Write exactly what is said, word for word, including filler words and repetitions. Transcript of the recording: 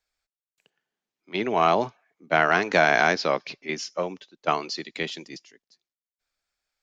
Meanwhile, Barangay Isok is home to the town's education district.